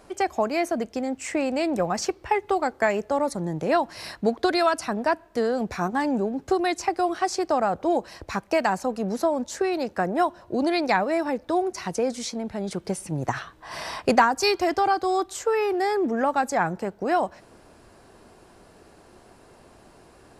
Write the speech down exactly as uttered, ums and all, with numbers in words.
실제 거리에서 느끼는 추위는 영하 십팔 도 가까이 떨어졌는데요. 목도리와 장갑 등 방한 용품을 착용하시더라도 밖에 나서기 무서운 추위니까요. 오늘은 야외 활동 자제해 주시는 편이 좋겠습니다. 낮이 되더라도 추위는 물러가지 않겠고요.